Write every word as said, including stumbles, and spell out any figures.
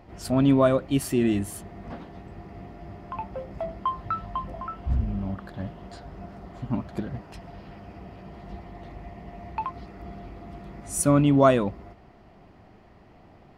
Sony Vaio E series. Not correct. Not correct. Sony Vaio.